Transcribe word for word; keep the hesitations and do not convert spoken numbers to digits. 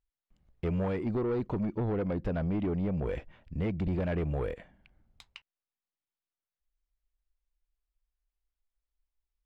ĩmwe igũrũ wa ikũmi ũhũre maita na mirioni ĩmwe nĩ ngiri igana rĩmwe.